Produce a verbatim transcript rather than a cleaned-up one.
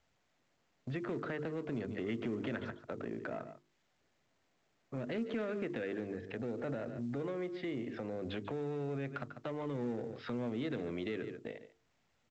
塾を変えたことによって影響を受けなかったというか、まあ、影響は受けてはいるんですけど、ただどのみちその受講で買ったものをそのまま家でも見れるので、